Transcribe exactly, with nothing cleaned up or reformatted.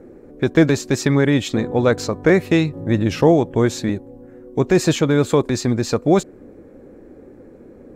п'ятдесятисемирічний Олекса Техій відійшов у той світ. У тисяча дев'ятсот вісімдесят восьмому